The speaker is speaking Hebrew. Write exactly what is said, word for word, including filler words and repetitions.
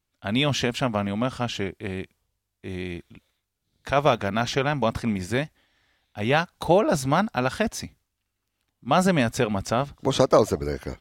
אני יושב שם ואני אומר לך שקו ההגנה שלהם, בוא נתחיל מזה, היה כל הזמן על החצי. מה זה מייצר מצב? כמו שאתה עושה בדרך כלל.